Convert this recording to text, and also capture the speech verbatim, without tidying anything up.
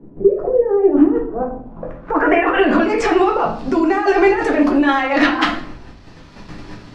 นี่คุณนายเหรอปกติคนอื่นเขาเรียกฉันว่าแบบดูหน้าแล้วไม่น่าจะเป็นคุณนายอะค่ะ